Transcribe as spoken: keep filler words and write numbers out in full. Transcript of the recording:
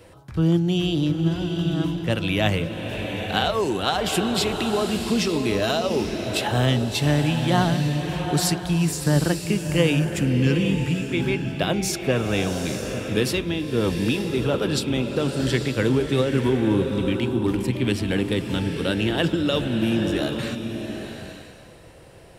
अपने नाम कर लिया है। आओ आज सुनील शेट्टी बहुत ही खुश हो गए। आओ झांझरिया उसकी सरक गई चुनरी भी पे वे डांस कर रहे होंगे। वैसे मैं एक मीम देख रहा था जिसमें एकदम सुनील शेट्टी खड़े हुए थे और वो अपनी बेटी को बोल रहे थे कि वैसे लड़का इतना भी बुरा नहीं है। आई लव मीम्स यार।